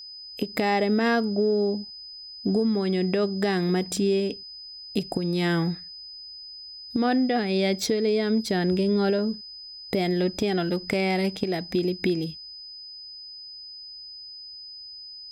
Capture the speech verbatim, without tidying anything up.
I kare ma gumwonyo dog gang matye I kunyango. Mon dong I achole yam con gingolo pen lutino lukere ki lapilipili.